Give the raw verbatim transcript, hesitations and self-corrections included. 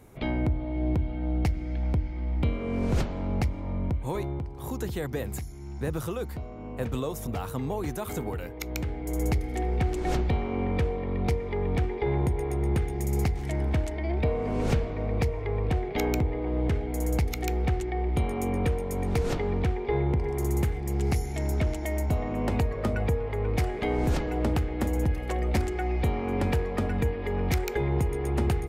Hoi, goed dat je er bent. We hebben geluk. Het belooft vandaag een mooie dag te worden.